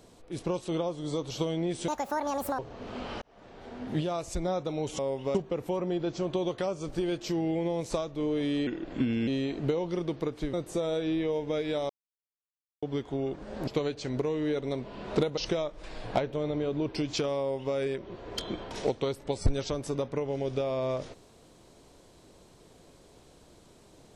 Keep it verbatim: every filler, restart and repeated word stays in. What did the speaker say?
Iz prostog razloga zato što oni nisu u nekoj formi, a mi smo... Ja se nadam u super formi i da ćemo to dokazati već u Novom Sadu i, i Beogradu protiv Naca i ovaj, ja publiku u što većem broju jer nam treba ška, a i to nam je odlučujuća, ovaj, o, to jest poslednja šansa da probamo da